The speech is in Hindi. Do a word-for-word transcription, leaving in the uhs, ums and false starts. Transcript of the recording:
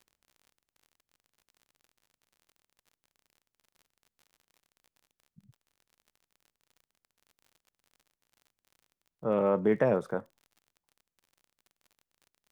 अ, बेटा है उसका।